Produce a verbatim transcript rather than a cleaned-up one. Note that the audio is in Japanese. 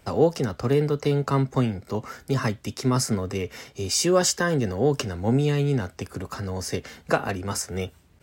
大きなトレンド転換ポイントに入ってきますので、週足単位での大きな揉み合いになってくる可能性がありますね。